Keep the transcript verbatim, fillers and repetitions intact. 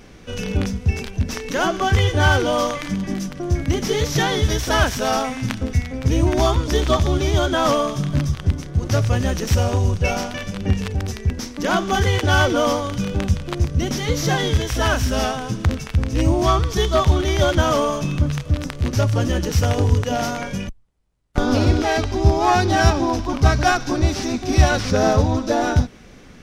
Jambo ninalo nitisha hivi sasa ni huo mzigo ulio nao, utafanyaje Sauda? Jambo ninalo nitisha hivi sasa ni huo mzigo ulio nao, utafanyaje Sauda? Nimekuonya hukutaka kunisikia Sauda.